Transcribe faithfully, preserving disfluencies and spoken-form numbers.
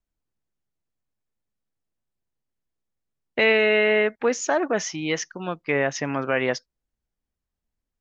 Eh, pues algo así, es como que hacemos varias